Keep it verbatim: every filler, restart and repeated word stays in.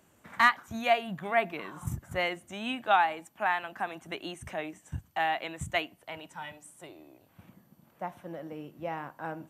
At Yay Gregors says, do you guys plan on coming to the East Coast uh, in the States anytime soon? Definitely, yeah. Um,